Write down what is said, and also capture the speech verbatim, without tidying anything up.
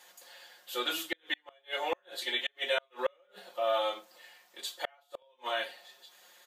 So this is going to be my new horn. It's going to get me down the road. Um, it's past all of my